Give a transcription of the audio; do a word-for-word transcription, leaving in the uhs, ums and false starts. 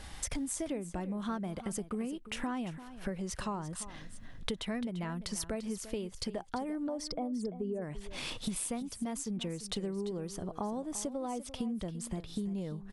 It's considered by Muhammad as a great triumph for his cause. Determined now to spread his faith to the uttermost ends of the earth, he sent messengers to the rulers of all the civilized kingdoms that he knew,